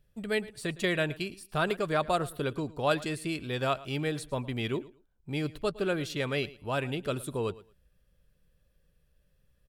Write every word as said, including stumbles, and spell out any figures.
Appointment set చేయడానికి స్థానిక వ్యాపారస్తులకు కాల్ చేసి లేదా ఈమెయిల్స్ పంపి మీరు మీ ఉత్పత్తుల విషయమై వారిని కలుసుకోవచ్చు.